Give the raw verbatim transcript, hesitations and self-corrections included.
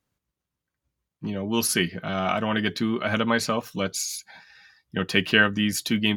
You know, we'll see. Uh, I don't want to get too ahead of myself. Let's, you know, take care of these two games